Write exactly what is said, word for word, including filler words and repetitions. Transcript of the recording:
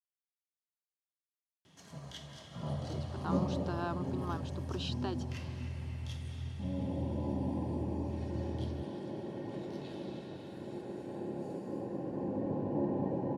Потому что мы понимаем, что просчитать